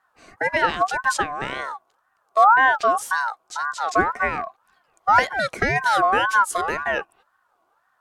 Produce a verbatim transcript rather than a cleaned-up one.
我们已经不想了，因为这次紧急状况，我们离开了emergency number。